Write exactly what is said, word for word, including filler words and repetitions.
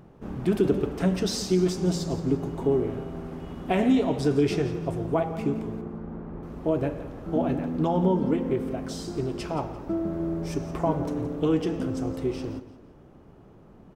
Due to the potential seriousness of leukochoria, any observation of a white pupil or, that, or an abnormal red reflex in a child should prompt an urgent consultation.